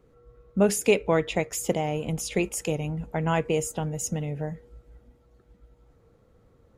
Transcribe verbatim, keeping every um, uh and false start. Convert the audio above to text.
Most skateboard tricks today in street skating are now based on this maneuver.